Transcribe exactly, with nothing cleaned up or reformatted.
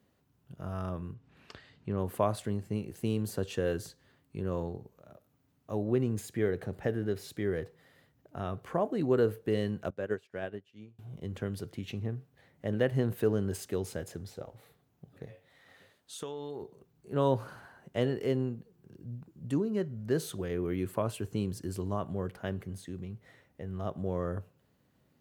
Um, you know, fostering th- themes such as, you know, a winning spirit, a competitive spirit, uh, probably would have been a better strategy in terms of teaching him, and let him fill in the skill sets himself. Okay. So, you know, and in doing it this way, where you foster themes, is a lot more time consuming and a lot more